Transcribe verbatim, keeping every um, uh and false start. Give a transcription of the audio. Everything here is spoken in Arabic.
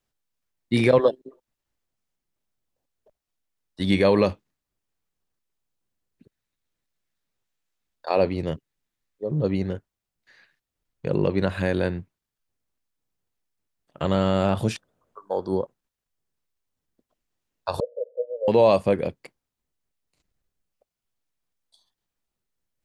تيجي جولة. تيجي جولة. تعالى بينا. يلا بينا. يلا بينا حالا. انا هخش في الموضوع. هخش في الموضوع افاجئك.